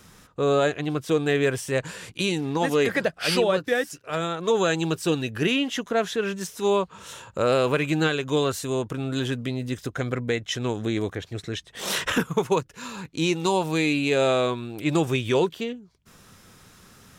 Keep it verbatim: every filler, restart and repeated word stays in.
э, анимационная версия, и новый, как это? Анима... опять? Э, новый анимационный Гринч, укравший Рождество. Э, в оригинале голос его принадлежит Бенедикту Камбербэтчу, но вы его, конечно, не услышите. Вот. И новый, э, и новые елки.